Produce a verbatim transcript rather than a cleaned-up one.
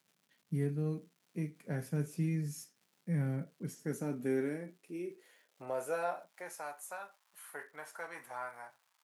ये लोग एक ऐसा चीज़ अ, इसके साथ दे रहे हैं कि मज़ा के साथ-साथ फ़िटनेस का भी ध्यान है।